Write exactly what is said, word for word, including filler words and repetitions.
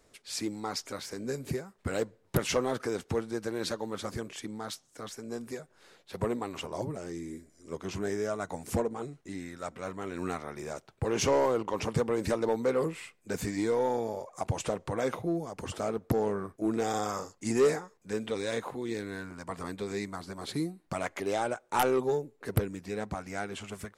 sin más trascendencia, pero hay personas que después de tener esa conversación sin más trascendencia se ponen manos a la obra y lo que es una idea la conforman y la plasman en una realidad. Por eso el Consorcio Provincial de Bomberos decidió apostar por AIJU, apostar por una idea dentro de AIJU y en el departamento de I más D más I para crear algo que permitiera paliar esos efectos